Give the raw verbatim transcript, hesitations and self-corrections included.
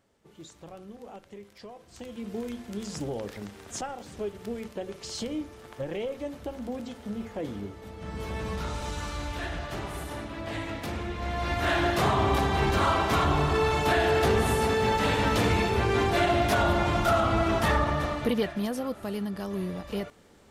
Страну отречется или будет низложен. Царствовать будет Алексей, регентом будет Михаил. Привет, меня зовут Полина Галуева. И это